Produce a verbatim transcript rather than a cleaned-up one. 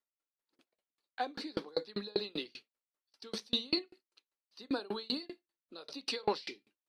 Amek i tebɣiḍ timellalin-ik, d tuftiyin, timerwiyin neɣ d tikiṛucin?